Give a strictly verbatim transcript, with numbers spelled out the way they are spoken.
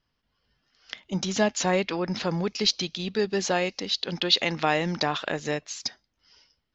In dieser Zeit wurden vermutlich die Giebel beseitigt und durch ein Walmdach ersetzt.